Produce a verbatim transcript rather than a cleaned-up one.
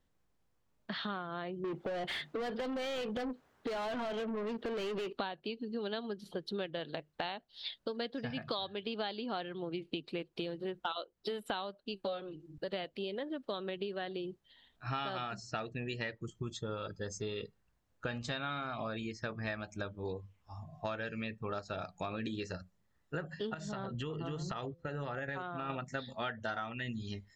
हाँ, ये तो है। तो मतलब मैं एकदम प्योर हॉरर मूवी तो नहीं देख पाती क्योंकि वो ना मुझे सच में डर लगता है। तो मैं थोड़ी सी कॉमेडी वाली हॉरर मूवीज देख लेती हूँ, जैसे साउथ जैसे साउथ की कॉम रहती है ना जो कॉमेडी वाली। हाँ सब। हाँ, साउथ में भी है कुछ कुछ, जैसे कंचना और ये सब है, मतलब वो हॉरर में थोड़ा सा कॉमेडी के साथ, मतलब अ, सा- हाँ जो जो हाँ साउथ का जो हॉरर है उतना हाँ। मतलब और डरावना नहीं है।